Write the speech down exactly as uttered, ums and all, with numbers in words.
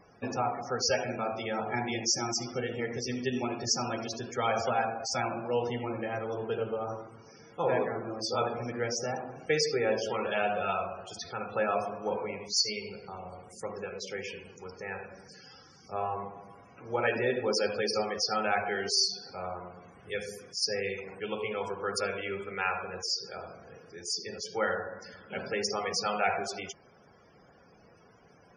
to talk for a second about the uh, ambient sounds he put in here, because he didn't want it to sound like just a dry, flat, silent world. He wanted to add a little bit of uh, oh, background noise, so I let him address that. Basically, I just wanted to add, uh, just to kind of play off of what we've seen uh, from the demonstration with Dan. Um, what I did was I placed automated sound actors. Um, if, say, you're looking over a bird's eye view of the map and it's, uh, it's in a square, I placed automated sound actors at each